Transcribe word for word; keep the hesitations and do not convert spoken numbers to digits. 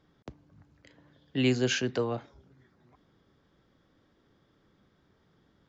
лиза шатилова